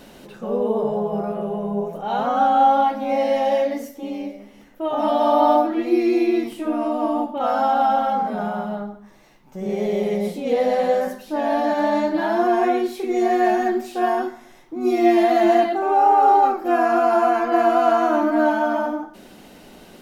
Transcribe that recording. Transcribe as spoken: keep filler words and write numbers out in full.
Tchórów anielskich w obliczu Pana, Tyś jest przenajświętsza, nie